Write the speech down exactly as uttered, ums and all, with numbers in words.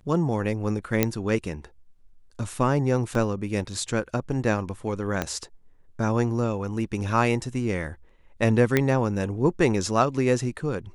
One morning when the Cranes awakened, a fine young fellow began to strut up and down before the rest, bowing low and leaping high into the air, and every now and then whooping as loudly as he could.